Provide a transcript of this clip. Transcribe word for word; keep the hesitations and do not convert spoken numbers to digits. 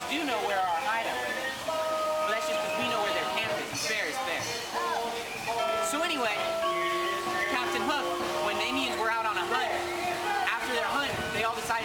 do know where our hideout is. Well, that's just because we know where their camp is. Fair is fair. So anyway, Captain Hook, when the Indians were out on a hunt, after their hunt, they all decided